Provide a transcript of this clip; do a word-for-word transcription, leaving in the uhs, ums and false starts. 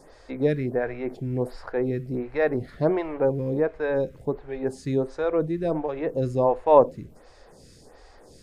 دیگری در یک نسخه دیگری همین روایت خطبه سی و سه رو دیدم با یه اضافاتی.